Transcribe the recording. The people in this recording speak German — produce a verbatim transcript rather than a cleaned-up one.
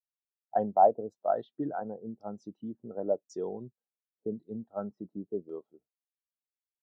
Ein weiteres Beispiel einer intransitiven Relation sind intransitive Würfel.